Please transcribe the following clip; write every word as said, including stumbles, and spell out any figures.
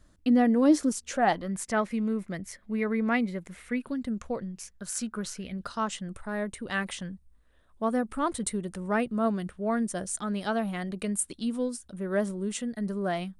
In their noiseless tread and stealthy movements, we are reminded of the frequent importance of secrecy and caution prior to action, while their promptitude at the right moment warns us, on the other hand, against the evils of irresolution and delay.